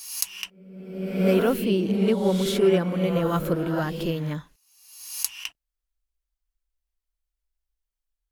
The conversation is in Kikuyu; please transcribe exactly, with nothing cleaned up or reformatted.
Nairobi nĩguo mũciĩ ũrĩa mũnene wa bũrũri wa Kenya.